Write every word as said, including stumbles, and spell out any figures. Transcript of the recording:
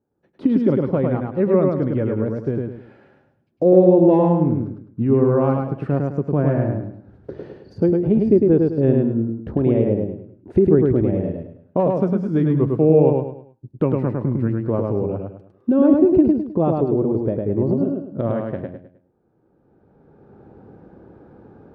Q's going to clean up. Everyone's going to get arrested. All along, you were right to trust the plan. So he said this in twenty eighteen, February twenty eighteen. Oh, so this is even before Donald Trump couldn't drink a glass of water. No, I think his glass of water was back then, wasn't it? Oh, okay.